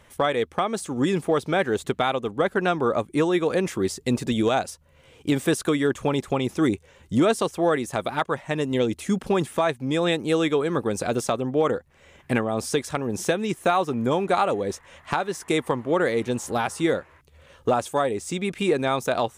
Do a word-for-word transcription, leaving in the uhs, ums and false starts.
Friday promised to reinforce measures to battle the record number of illegal entries into the U S. In fiscal year twenty twenty-three, U S authorities have apprehended nearly two point five million illegal immigrants at the southern border, and around six hundred seventy thousand known gotaways have escaped from border agents last year. Last Friday, C B P announced that